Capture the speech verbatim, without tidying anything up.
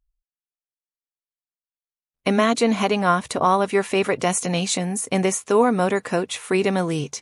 Imagine heading off to all of your favorite destinations in this Thor Motor Coach Freedom Elite.